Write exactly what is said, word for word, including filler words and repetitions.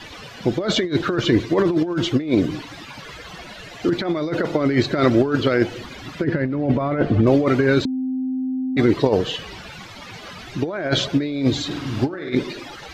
Well, blessing and cursing, what do the words mean? Every time I look up on these kind of words, I think I know about it, know what it is, even close. Blessed means great